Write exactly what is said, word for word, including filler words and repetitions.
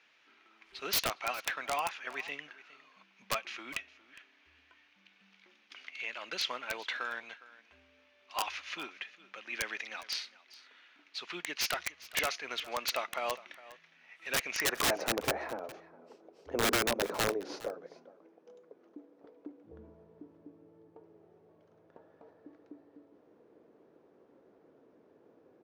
So this stockpile, I've turned off everything but food. And on this one, I will turn off food, but leave everything else. So food gets stuck just in this one stockpile, and I can see at a glance how much I have, and whether or not my colony is starving.